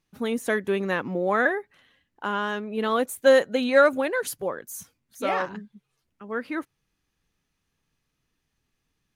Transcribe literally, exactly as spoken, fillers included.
definitely start doing that more. Um, you know, it's the, the year of winter sports. So yeah. we're here.